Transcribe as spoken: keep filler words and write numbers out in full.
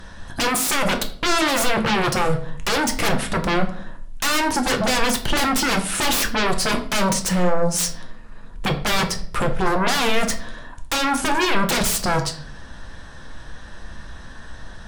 and so that all is in order and comfortable, and that there is plenty of fresh water and towels, the bed properly made, and the room dusted.